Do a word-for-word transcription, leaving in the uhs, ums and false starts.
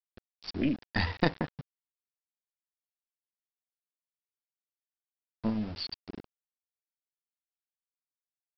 Sweet. Oh,